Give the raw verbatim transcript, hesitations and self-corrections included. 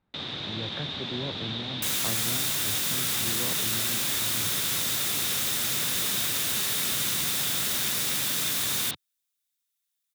Il y a quatre doigts au membre avant et cinq doigts au membre arrière.